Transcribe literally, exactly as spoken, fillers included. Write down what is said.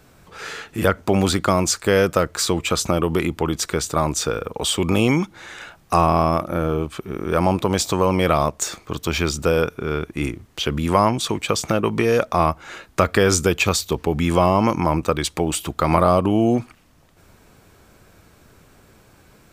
Jak po muzikánské, tak v současné době i po lidské stránce osudným. A já mám to město velmi rád, protože zde i přebývám v současné době a také zde často pobývám. Mám tady spoustu kamarádů.